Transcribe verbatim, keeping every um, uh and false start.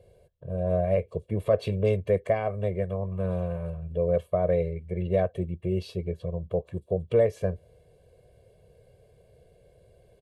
eh, ecco, più facilmente carne che non eh, dover fare grigliate di pesce che sono un po' più complesse.